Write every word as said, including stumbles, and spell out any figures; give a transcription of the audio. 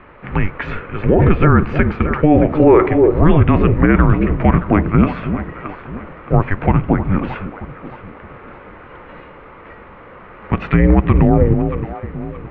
leaks. As long as they're at six and twelve o'clock, it really doesn't matter if you put it like this, or if you put it like this. But staying with the normal.